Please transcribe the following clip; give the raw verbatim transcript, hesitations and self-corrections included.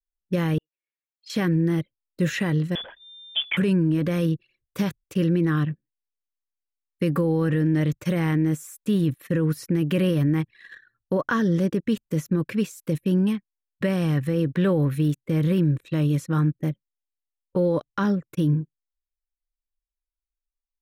Jeg kjenner du skjelver, klynger deg tett til min arm. Vi går under tränes stivfrosne grene, og alle de bittesmå kvistefinger bæve i blåhvite rimfløyesvanter, og allting